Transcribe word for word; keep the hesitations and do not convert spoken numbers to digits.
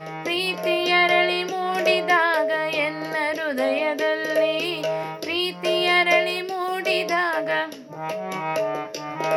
ಪ್ರೀತಿ ಅರಳಿ ಮೂಡಿದಾಗ ಎನ್ನ ಹೃದಯದಲ್ಲಿ, ಪ್ರೀತಿ ಅರಳಿ ಮೂಡಿದಾಗ